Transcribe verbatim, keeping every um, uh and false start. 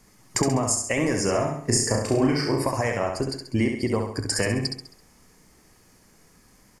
Thomas Engeser ist katholisch und verheiratet, lebt jedoch getrennt.